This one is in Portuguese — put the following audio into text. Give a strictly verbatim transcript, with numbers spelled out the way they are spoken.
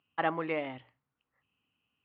Para a mulher